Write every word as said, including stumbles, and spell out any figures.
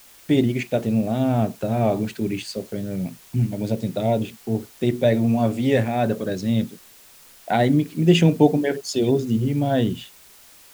perigos que tá tendo lá, tá? Alguns turistas sofrendo hum, alguns atentados por ter pego uma via errada, por exemplo. Aí me, me deixou um pouco meio receoso de ir, mas